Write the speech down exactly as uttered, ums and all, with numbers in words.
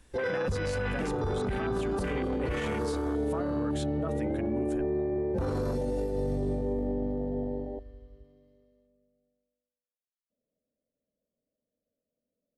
Masses, vespers, concerts, illuminations, fireworks, nothing could move him.